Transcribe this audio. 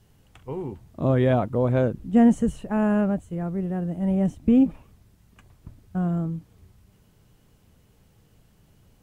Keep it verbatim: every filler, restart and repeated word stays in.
Oh. Oh, yeah, go ahead. Genesis, uh, let's see, I'll read it out of the N A S B. Um,